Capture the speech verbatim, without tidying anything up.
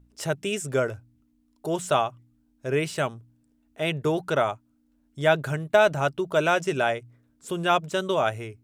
छत्तीसगढ़ कोसा, रेशम ऐं डोकरा या घंटा धातु कला जे लाइ सुञापिजंदो आहे।